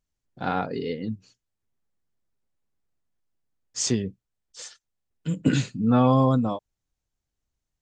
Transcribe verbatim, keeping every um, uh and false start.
Ah, bien. Sí. No, no.